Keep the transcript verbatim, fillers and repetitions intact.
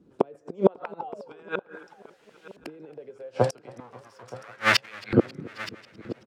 weil es niemand anders will, denen in der Gesellschaft zu geben.